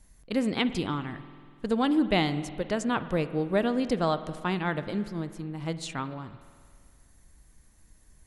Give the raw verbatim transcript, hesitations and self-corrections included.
It is an empty honor, for the one who bends but does not break will readily develop the fine art of influencing the headstrong one.